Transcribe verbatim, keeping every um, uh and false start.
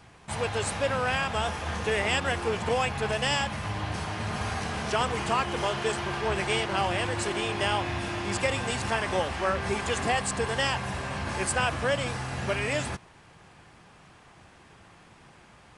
With the spinorama to Henrik, who's going to the net. John, we talked about this before the game, how Henrik Sedin now, he's getting these kind of goals where he just heads to the net. It's not pretty, but it is